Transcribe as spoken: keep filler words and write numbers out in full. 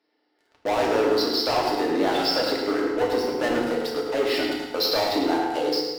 Why those started in the anesthetic room? What is the benefit to the patient of starting that case?